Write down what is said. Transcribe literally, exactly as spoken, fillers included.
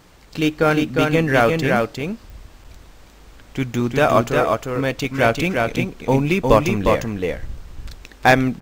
Click on Click Begin, on routing, begin routing to do to the, do auto, the automatic routing, routing only, only bottom, bottom layer. layer. I'm